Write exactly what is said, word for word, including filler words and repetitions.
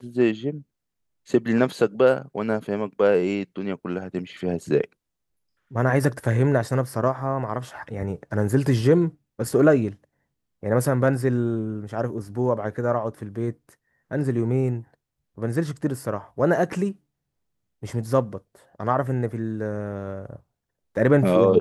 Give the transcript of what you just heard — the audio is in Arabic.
زي الجيم. سيب لي نفسك بقى وانا هفهمك بقى ايه الدنيا كلها هتمشي فيها ازاي. ما انا عايزك تفهمني عشان انا بصراحه ما اعرفش ح- يعني انا نزلت الجيم بس قليل. يعني مثلا بنزل مش عارف اسبوع بعد كده اقعد في البيت، انزل يومين، ما بنزلش كتير الصراحه. وانا اكلي مش متظبط. انا اعرف ان في ال تقريبا في اه